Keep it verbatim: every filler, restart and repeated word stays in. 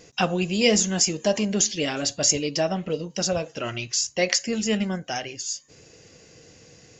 Avui dia és una ciutat industrial especialitzada en productes electrònics, tèxtils i alimentaris.